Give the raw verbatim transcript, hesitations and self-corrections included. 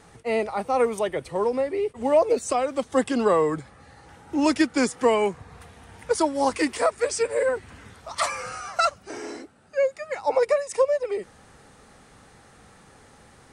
and I thought it was like a turtle maybe. We're on the side of the freaking road. Look at this, bro. There's a walking catfish in here. Yo, come here. Oh my God, he's coming to me.